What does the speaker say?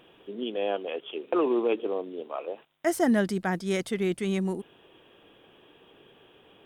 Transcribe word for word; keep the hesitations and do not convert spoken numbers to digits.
ဒီညနေရမယ့်အခြေအဲ့လိုလိုပဲကျွန်တော်မြင်ပါတယ် S N L D ပါတီရဲ့အထွေထွေအတွင်းရေးမှူး